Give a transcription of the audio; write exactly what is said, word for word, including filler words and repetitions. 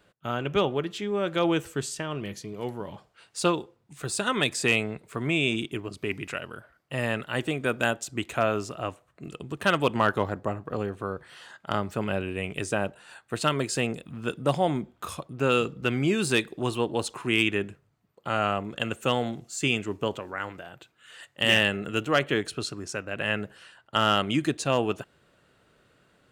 Uh, Nabil, what did you uh, go with for sound mixing overall? So for sound mixing, for me, it was Baby Driver. And I think that that's because of kind of what Marco had brought up earlier for um, film editing, is that for sound mixing, the, the whole the the music was what was created, um, and the film scenes were built around that. And yeah. the director explicitly said that. And um, you could tell with